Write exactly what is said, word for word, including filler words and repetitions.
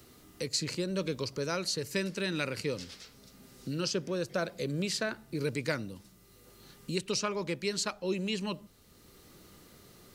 exigiendo que Cospedal se centre en la región. No se puede estar en misa y repicando. Y esto es algo que piensa hoy mismo